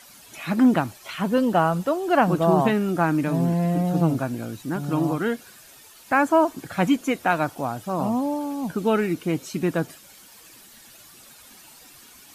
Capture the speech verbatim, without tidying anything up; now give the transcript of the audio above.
작은 감. 작은 감, 동그란 뭐 거. 조생감이라고, 네. 조성감이라고 그러시나? 어. 그런 거를 따서 가지째 따 갖고 와서 어. 그거를 이렇게 집에다